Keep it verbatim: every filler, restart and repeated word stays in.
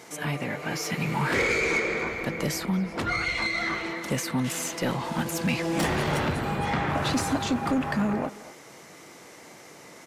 it's either of us anymore. But this one, this one still haunts me. She's such a good girl.